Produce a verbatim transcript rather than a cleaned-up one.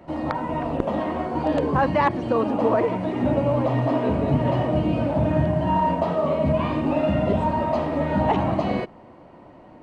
How's that for Soldier Boy?